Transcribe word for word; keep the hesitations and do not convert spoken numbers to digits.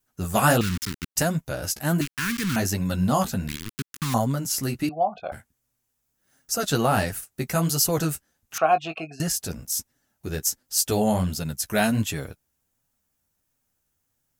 the violence of the tempest, and the agonizing monotony of the calm and sleepy water. Such a life becomes a sort of tragic existence, with its storms and its grandeur.